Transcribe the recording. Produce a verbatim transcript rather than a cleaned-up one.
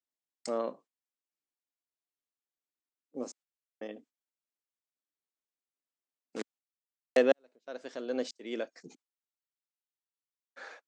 آه. بس يعني بالك مش عارف إيه خلّاني أشتري لك.